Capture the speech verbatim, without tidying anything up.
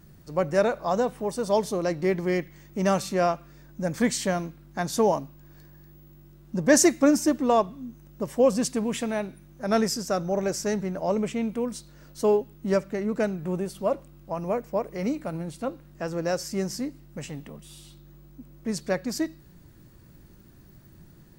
but there are other forces also like dead weight, inertia, then friction and so on. The basic principle of the force distribution and analysis are more or less same in all machine tools. So, you have you can do this work onward for any conventional as well as C N C machine tools. Please practice it.